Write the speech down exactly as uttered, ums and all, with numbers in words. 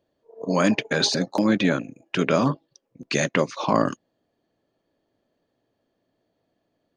Went as a comedian to the Gate of Horn.